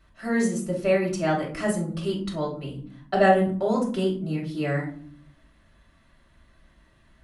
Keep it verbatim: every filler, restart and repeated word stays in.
Hers is the fairy tale that Cousin Kate told me about an old gate near here.